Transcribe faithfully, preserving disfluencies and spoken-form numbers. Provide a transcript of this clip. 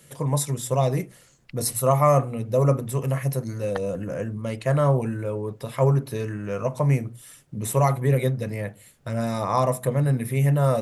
يدخل مصر بالسرعة دي. بس بصراحة إن الدولة بتزق ناحية ال- ال- الميكنة وال- والتحول الرقمي بسرعة كبيرة جدا يعني. أنا أعرف كمان إن في هنا